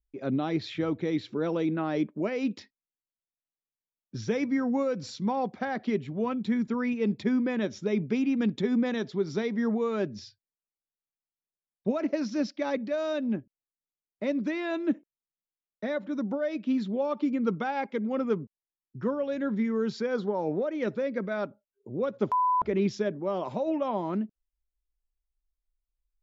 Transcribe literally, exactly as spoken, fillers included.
a nice showcase for L A Knight. Wait. Xavier Woods, small package, one, two, three in two minutes. They beat him in two minutes with Xavier Woods. What has this guy done? And then, after the break, he's walking in the back, and one of the girl interviewers says, well, what do you think about what the f***? And he said, well, hold on.